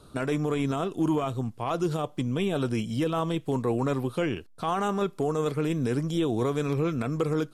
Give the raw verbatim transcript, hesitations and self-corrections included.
நடைமுறையினால் உருவாகும் பாதுகாப்பின்மை அல்லது இயலாமை போன்ற உணர்வுகள் காணாமல் போனவர்களின் நெருங்கிய உறவினர்கள் நண்பர்களுக்கு